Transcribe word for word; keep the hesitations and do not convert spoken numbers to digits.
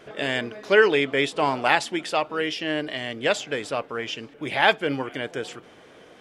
And clearly, based on last week's operation and yesterday's operation, we have been working at this for